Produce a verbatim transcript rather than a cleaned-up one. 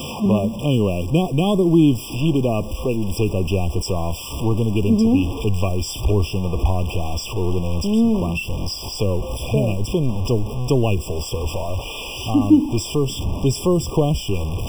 But anyway, now, now that we've heated up, ready to take our jackets off, we're going to get into mm-hmm. the advice portion of the podcast where we're going to answer mm. some questions. So, Hannah, it's been del- delightful so far. Um, this first, this first question